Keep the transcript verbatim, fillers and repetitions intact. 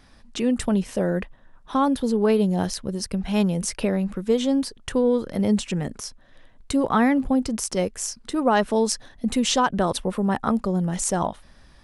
June twenty-third, Hans was awaiting us with his companions carrying provisions, tools, and instruments. Two iron-pointed sticks, two rifles, and two shot belts were for my uncle and myself.